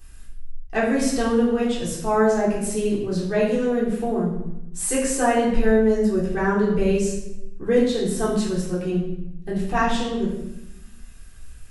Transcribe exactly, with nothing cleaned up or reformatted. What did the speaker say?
every stone of which, as far as I could see, was regular in form, six-sided pyramids with rounded base, rich and sumptuous looking, and fashioned with